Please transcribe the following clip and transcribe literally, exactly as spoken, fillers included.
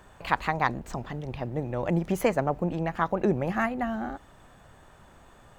ค่ะทางการ สองพันหนึ่ง แถมหนึ่งเนอะอันนี้พิเศษสำหรับคุณอิงนะคะคนอื่นไม่ให้นะ